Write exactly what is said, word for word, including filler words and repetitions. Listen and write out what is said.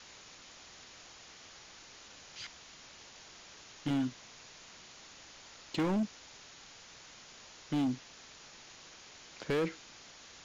हम्म क्यों? हम्म फिर